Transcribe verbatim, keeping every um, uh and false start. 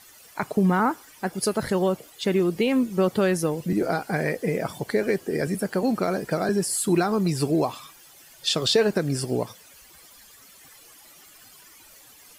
עקומה על קבוצות אחרות של יהודים באותו אזור. בדיוק, החוקרת עזיזה קרום קרא, קרא לזה סולם המזרוח, שרשרת המזרוח.